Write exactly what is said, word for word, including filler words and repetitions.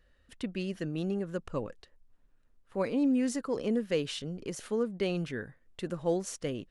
to be the meaning of the poet. For any musical innovation is full of danger to the whole state,